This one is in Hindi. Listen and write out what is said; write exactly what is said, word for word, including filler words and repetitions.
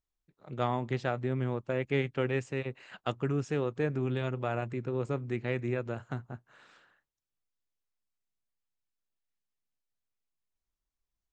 गांव के शादियों में होता है कि थोड़े से अकड़ू से होते हैं दूल्हे और बाराती, तो वो सब दिखाई दिया था।